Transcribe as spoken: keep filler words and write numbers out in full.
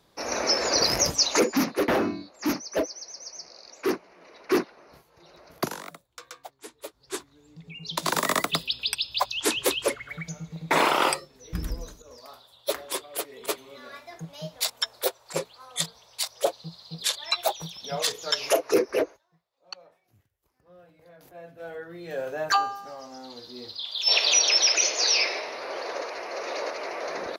Diarrhea, that's what's going on with you.